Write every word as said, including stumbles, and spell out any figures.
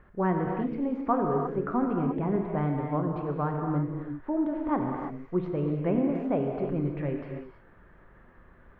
while the Fetales followers, seconding a gallant band of volunteer riflemen, formed a phalanx which they in vain essayed to penetrate.